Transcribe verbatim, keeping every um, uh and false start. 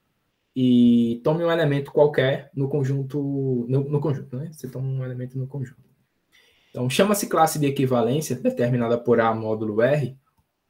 e tome um elemento qualquer no conjunto, no, no conjunto, né? Você toma um elemento no conjunto. Então, chama-se classe de equivalência, determinada por A módulo R,